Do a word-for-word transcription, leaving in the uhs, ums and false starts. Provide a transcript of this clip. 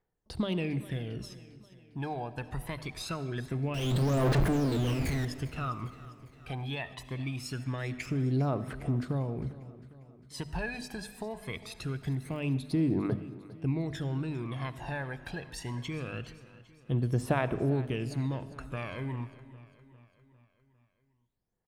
To mine own fears, nor the prophetic soul of the wide world dreaming on things to come, can yet the lease of my true love control. Supposed as forfeit to a confined doom, the mortal moon hath her eclipse endured, and the sad augurs mock their own